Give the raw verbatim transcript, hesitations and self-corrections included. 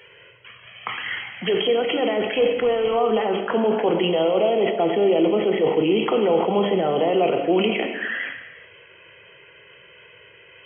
Yo quiero aclarar que puedo hablar como coordinadora del espacio de diálogo sociojurídico, no como senadora de la República.